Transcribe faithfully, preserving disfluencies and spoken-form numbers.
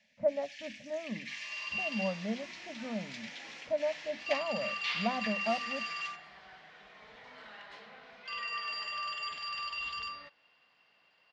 Connect the snooze. ten more minutes to dream. Connect the shower. Lather up with...